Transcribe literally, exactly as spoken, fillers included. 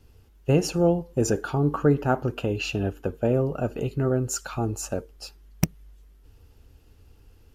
This role is a concrete application of the veil of ignorance concept.